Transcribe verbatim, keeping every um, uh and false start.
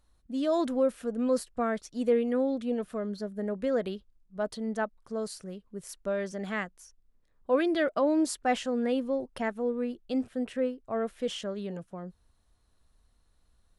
The old were for the most part either in old uniforms of the nobility, buttoned up closely with spurs and hats, or in their own special naval, cavalry, infantry, or official uniform.